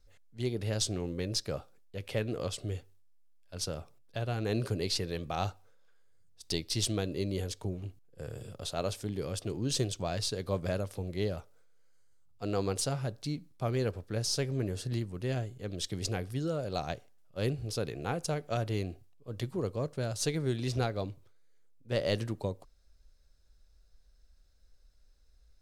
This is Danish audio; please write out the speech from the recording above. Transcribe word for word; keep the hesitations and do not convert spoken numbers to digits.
virker det her som nogle mennesker, jeg kan også med, altså, er der en anden connection end bare stikke tidsmanden ind i hans kone? Øh, og så er der selvfølgelig også noget udseendsvejse, at godt være, der fungerer. Og når man så har de parametre på plads, så kan man jo så lige vurdere, jamen skal vi snakke videre eller ej? Og enten så er det en nej tak, og er det en, og det kunne da godt være, så kan vi jo lige snakke om, hvad er det, du godt